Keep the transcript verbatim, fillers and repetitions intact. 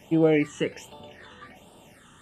February sixth.